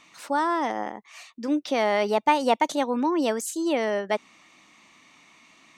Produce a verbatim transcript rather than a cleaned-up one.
Parfois, heu, donc heu, il y a pas il y a pas que les romans, il y a aussi, heu, bah